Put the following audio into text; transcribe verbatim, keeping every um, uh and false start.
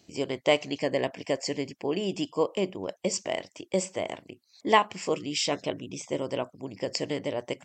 visione tecnica dell'applicazione di Politico e due esperti esterni. L'app fornisce anche al Ministero della Comunicazione e della Tecnologia